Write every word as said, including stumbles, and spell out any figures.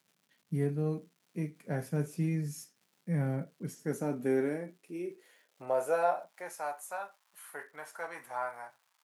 ये लोग एक ऐसा चीज़ अ, इसके साथ दे रहे हैं कि मज़ा के साथ-साथ फ़िटनेस का भी ध्यान है।